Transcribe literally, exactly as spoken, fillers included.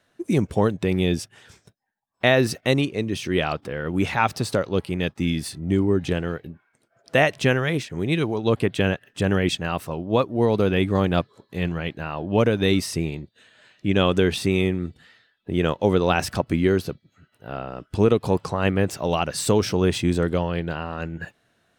The important thing is, as any industry out there, we have to start looking at these newer gener that generation. We need to look at gen Generation Alpha. What world are they growing up in right now? What are they seeing? You know, they're seeing, you know, over the last couple of years, the uh, political climates, a lot of social issues are going on.